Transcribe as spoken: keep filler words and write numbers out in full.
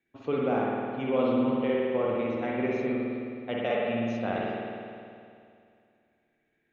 fullback, he was noted for his aggressive attacking style.